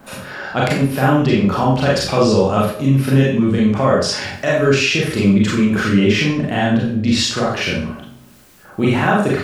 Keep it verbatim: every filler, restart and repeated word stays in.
A confounding complex puzzle of infinite moving parts, ever shifting between creation and destruction. We have the